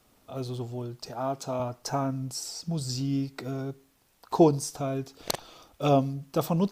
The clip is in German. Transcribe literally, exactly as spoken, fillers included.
Also sowohl Theater, Tanz, Musik, äh, Kunst halt. Ähm, davon nutze